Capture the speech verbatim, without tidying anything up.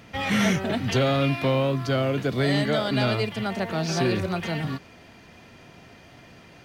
John, Paul, George, Ringo... Eh, no, anava no. a dir-te una altra cosa, sí. anava a dir-te un altre nom.